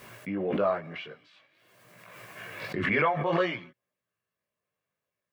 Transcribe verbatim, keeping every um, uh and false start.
you will die in your sins. If you don't believe